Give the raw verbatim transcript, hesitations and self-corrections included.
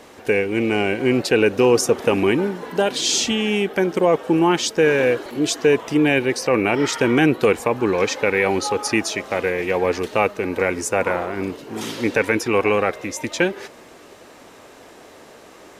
În, în cele două săptămâni, dar și pentru a cunoaște niște tineri extraordinari, niște mentori fabuloși care i-au însoțit și care i-au ajutat în realizarea în intervențiilor lor artistice.